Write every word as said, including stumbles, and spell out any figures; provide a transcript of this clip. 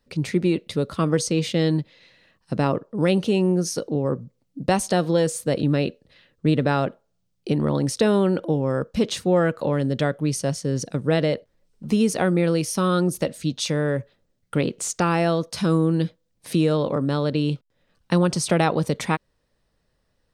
contribute to a conversation about rankings or best of lists that you might read about in Rolling Stone or Pitchfork or in the dark recesses of Reddit. These are merely songs that feature great style, tone, feel, or melody. I want to start out with a track